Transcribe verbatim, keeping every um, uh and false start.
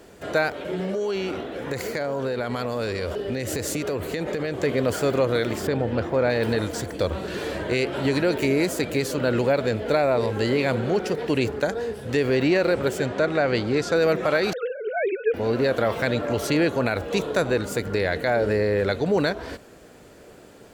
Está muy dejado de la mano de Dios. Necesita urgentemente que nosotros realicemos mejoras en el sector. Eh, yo creo que ese, que es un lugar de entrada donde llegan muchos turistas, debería representar la belleza de Valparaíso. Podría trabajar inclusive con artistas del de acá de la comuna.